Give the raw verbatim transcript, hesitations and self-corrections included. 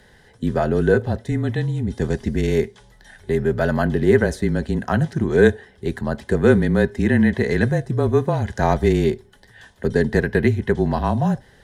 ඉවලොල පත්වීමට නියමිතව තිබේ. ලේබර් බල මණ්ඩලයේ රැස්වීමකින් අනතුරුව ඒකමතිකව මෙම තීරණයට එළඹ ඇති බව වාර්තා වේ. නොදන් ටෙරටරි හිටපු මහා